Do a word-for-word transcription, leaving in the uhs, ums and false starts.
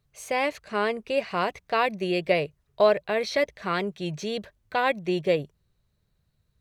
सैफ खान के हाथ काट दिए गए, और अरशद खान की जीभ काट दी गई.